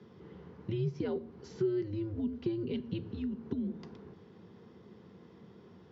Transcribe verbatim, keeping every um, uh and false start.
Li Xiao Se, Lim Boon Keng, and Ip Yiu Tung.